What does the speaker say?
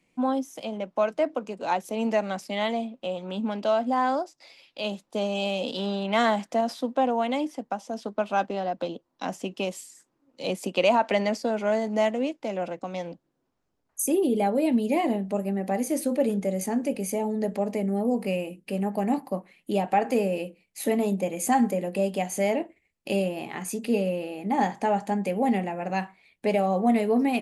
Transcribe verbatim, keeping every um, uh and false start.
cómo es el deporte, porque al ser internacional es el mismo en todos lados. Este, y nada, está súper buena y se pasa súper rápido la peli. Así que es- eh, si querés aprender sobre roller derby, te lo recomiendo. Sí, la voy a mirar porque me parece súper interesante que sea un deporte nuevo que, que no conozco y aparte suena interesante lo que hay que hacer, eh, así que nada, está bastante bueno la verdad. Pero bueno, y vos me,